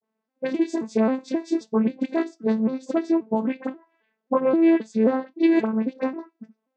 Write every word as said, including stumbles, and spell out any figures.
Licenciado en Ciencias Políticas y Administración Pública por la Universidad Iberoamericana.